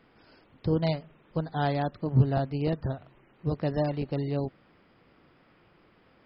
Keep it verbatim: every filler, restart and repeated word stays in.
तूने उन आयात को भुला दिया था। वो कज़ालिकल यौम,